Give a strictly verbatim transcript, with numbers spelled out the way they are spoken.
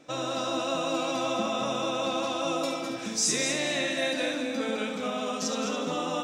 Sen